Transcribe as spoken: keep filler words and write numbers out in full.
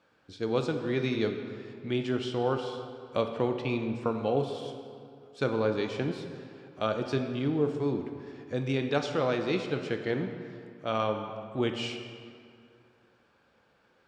It wasn't really a major source of protein for most civilizations. Uh, it's a newer food. And the industrialization of chicken, um, which